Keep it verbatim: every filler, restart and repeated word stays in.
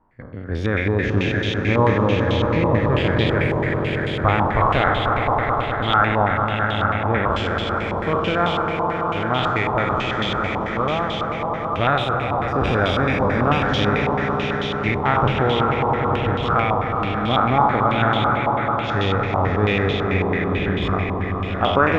וזה מאוד מאוד בהנפקה, מה היום הרווח של השקופות שלה, ומה שאותה בשביל המחזורה, ואז צריך להבין בעונה שכמעט הכל מתומחר, מה הכוונה שהרבה מתומחר.